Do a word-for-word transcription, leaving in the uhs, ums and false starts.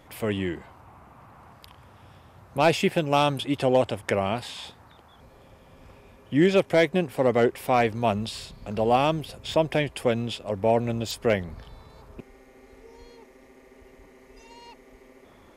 for you. My sheep and lambs eat a lot of grass. Ewes are pregnant for about five months and the lambs, sometimes twins, are born in the spring.